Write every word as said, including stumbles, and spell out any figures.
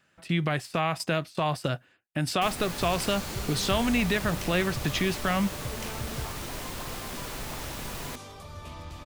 to you by Sauced Up Salsa. And Sauced Up Salsa, with so many different flavors to choose from,